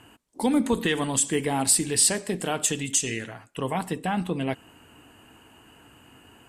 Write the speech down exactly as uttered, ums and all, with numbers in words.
Come potevano spiegarsi le sette tracce di cera, trovate tanto nella